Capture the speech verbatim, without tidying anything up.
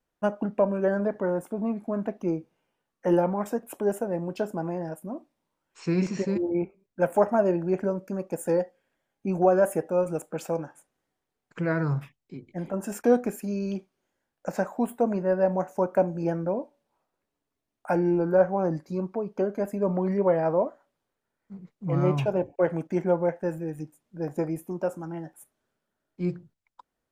una culpa muy grande, pero después me di cuenta que el amor se expresa de muchas maneras, ¿no? Sí, Y sí, sí. que la forma de vivirlo no tiene que ser igual hacia todas las personas. Claro. Y, Entonces creo que sí, o sea, justo mi idea de amor fue cambiando a lo largo del tiempo y creo que ha sido muy liberador el hecho wow. de permitirlo ver desde, dis- desde distintas maneras. ¿Y